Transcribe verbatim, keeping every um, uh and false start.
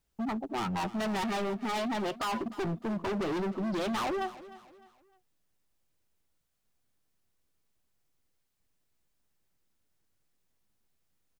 không có bò ngọt, nên là hai hai hai mẹ con cũng cùng chung khẩu vị luôn, cũng dễ nấu á.